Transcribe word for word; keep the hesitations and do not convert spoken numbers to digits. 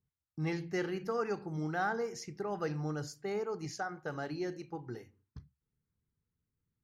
Nel territorio comunale si trova il monastero di Santa Maria di Poblet.